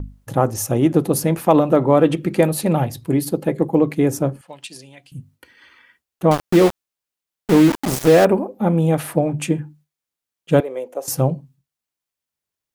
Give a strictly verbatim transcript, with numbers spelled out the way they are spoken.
Entrada e saída, eu estou sempre falando agora de pequenos sinais, por isso até que eu coloquei essa fontezinha aqui. Então, aqui eu, eu zero a minha fonte de alimentação.